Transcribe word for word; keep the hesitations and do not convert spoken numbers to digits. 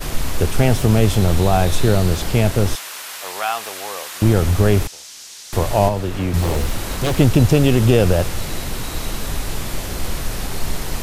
the transformation of lives here on this campus, around the world. We are grateful for all that you do. You can continue to give at